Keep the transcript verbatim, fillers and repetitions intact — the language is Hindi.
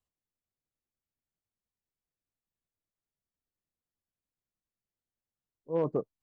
ओ तो